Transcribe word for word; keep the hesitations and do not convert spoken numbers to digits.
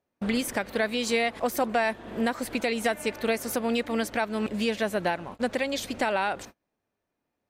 Bliska, która wiezie osobę na hospitalizację, która jest osobą niepełnosprawną, wjeżdża za darmo. Na terenie szpitala